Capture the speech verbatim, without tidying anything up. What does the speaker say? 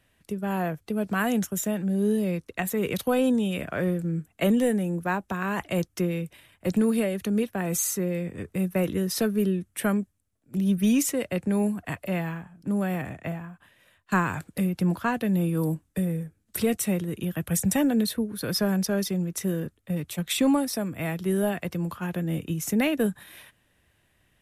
Det var, det var et meget interessant møde. Altså, jeg tror egentlig, øh, anledningen var bare, at, øh, at nu her efter midtvejsvalget, øh, så vil Trump lige vise, at nu er, er nu er, er har øh, demokraterne jo øh, flertallet i repræsentanternes hus, og så har han så også inviteret øh, Chuck Schumer, som er leder af demokraterne i senatet.